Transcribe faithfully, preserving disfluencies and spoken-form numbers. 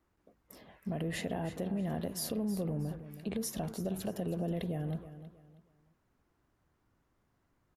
Ma riuscirà a terminare solo un volume, illustrato dal fratello Valeriano.